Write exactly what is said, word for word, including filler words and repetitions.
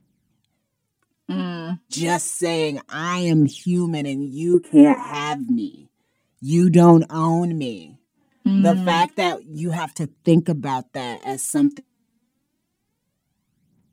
Mm. Just saying, I am human and you can't have me. You don't own me. Mm. The fact that you have to think about that as something